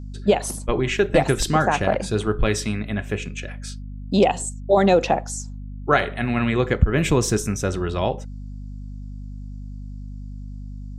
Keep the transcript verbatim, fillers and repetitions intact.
Yes. But we should think yes, of smart exactly. checks as replacing inefficient checks. Yes, or no checks. Right, and when we look at provincial assistance as a result,